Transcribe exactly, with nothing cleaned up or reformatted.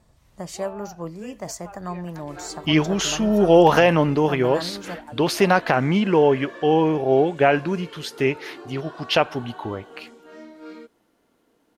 Deixeu-los bullir de set a nou minuts. Iruzur horren ondorioz, dozenaka milioi euro galdu dituzte diru kutxa publikoek.